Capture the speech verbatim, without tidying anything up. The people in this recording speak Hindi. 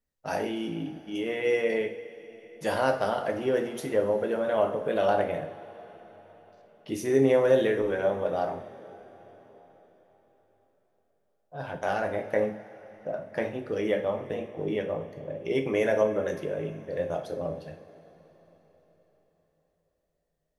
भाई ये जहाँ तहाँ अजीब अजीब सी जगहों पे जो मैंने ऑटो पे लगा रखे हैं, किसी दिन ये मुझे लेट हो गया, मैं बता रहा हूँ। हटा रखे हैं कहीं, कहीं कोई अकाउंट, कहीं कोई अकाउंट नहीं है। एक मेन अकाउंट होना चाहिए भाई मेरे हिसाब से वहाँ पे।